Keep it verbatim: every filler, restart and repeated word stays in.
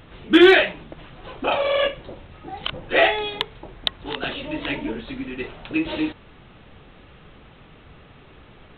Bu da şimdi sen görürsün gününü.